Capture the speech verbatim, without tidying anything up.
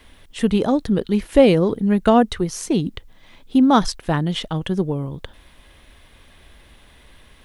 Should he ultimately fail in regard to his seat, he must vanish out of the world.